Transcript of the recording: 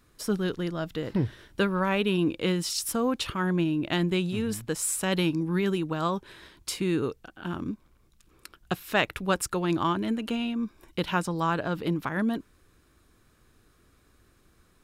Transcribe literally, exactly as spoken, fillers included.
Absolutely loved it. Hmm. The writing is so charming, and they use mm-hmm. the setting really well to um, affect what's going on in the game. It has a lot of environment